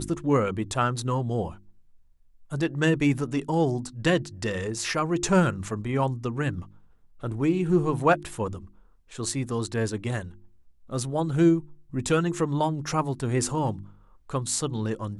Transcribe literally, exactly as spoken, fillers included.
that were be times no more. And it may be that the old dead days shall return from beyond the rim, and we who have wept for them shall see those days again, as one who, returning from long travel to his home, comes suddenly on